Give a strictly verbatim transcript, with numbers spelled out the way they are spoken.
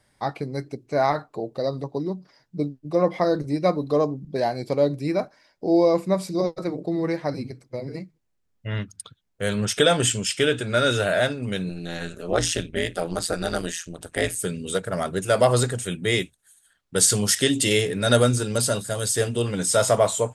معاك النت بتاعك والكلام ده كله، بتجرب حاجة جديدة، بتجرب يعني طريقة جديدة، وفي نفس الوقت بتكون مريحة ليك. انت فاهمني؟ مم. المشكلة مش مشكلة إن أنا زهقان من آه، وش البيت، أو مثلا إن أنا مش متكيف في المذاكرة مع البيت. لا، بعرف أذاكر في البيت. بس مشكلتي إيه؟ إن أنا بنزل مثلا الخمس أيام دول من الساعة سبعة الصبح